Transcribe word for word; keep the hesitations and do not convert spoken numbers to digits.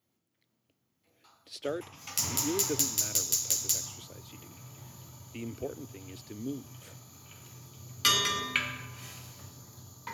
To start, it really doesn't matter what type of exercise you do. The important thing is to move.